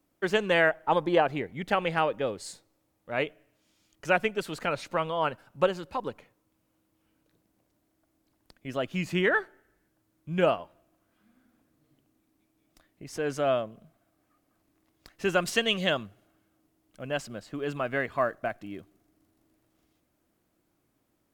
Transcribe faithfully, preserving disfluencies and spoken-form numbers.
in there, I'm going to be out here. You tell me how it goes, right? Because I think this was kind of sprung on, but it's public. He's like, he's here? No. He says, um, he says, I'm sending him, Onesimus, who is my very heart, back to you.